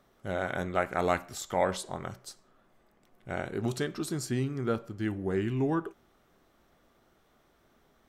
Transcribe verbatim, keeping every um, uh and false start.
uh, and like I like the scars on it. Uh, it was interesting seeing that the Wailord